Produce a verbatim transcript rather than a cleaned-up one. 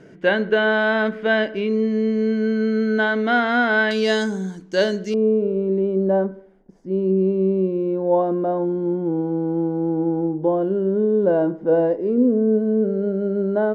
اهتدى فإنما يهتدي لنفسه ومن ضل فإنما